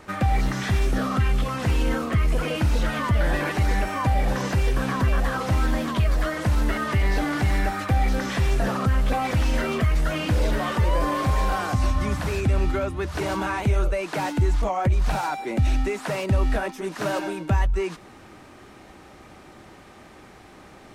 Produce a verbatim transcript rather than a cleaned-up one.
With them high heels, they got this party poppin'. This ain't no country club, we bout to